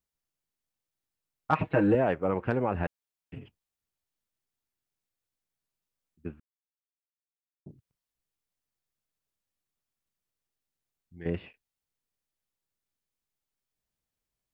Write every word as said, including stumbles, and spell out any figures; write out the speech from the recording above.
احسن لاعب، انا بتكلم على الهداف. بز- ماشي.